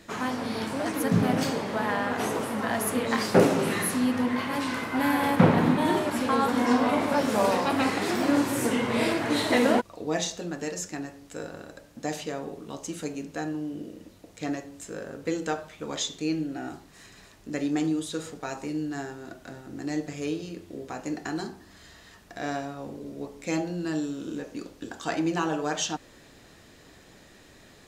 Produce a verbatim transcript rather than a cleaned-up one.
بتذكر وبصير أحكي سيد الحنان. ورشة المدارس كانت دافية ولطيفة جدا، وكانت بيلد اب لورشتين، نريمان يوسف وبعدين منال بهاي وبعدين أنا، وكان القائمين على الورشة